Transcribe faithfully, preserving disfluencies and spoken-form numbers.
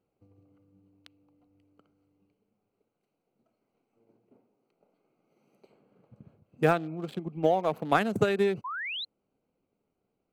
Ja, 'n wunderschönen guten Morgen auch von meiner Seite.